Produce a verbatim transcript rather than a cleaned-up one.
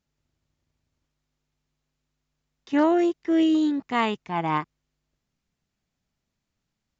教育委員会から